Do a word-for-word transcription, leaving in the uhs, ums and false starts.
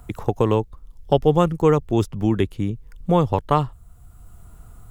নাগৰিকসকলক অপমান কৰা পষ্টবোৰ দেখি মই হতাশ।